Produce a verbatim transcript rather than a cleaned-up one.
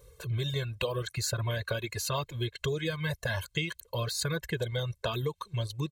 million dollar की सरमायाकारी के साथ विक्टोरिया में तहकीक और सनत के दरमियान ताल्लुक मजबूत